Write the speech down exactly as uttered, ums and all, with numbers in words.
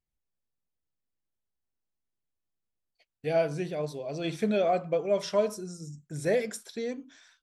Ja, sehe ich auch so. Also ich finde, halt bei Olaf Scholz ist es sehr extrem.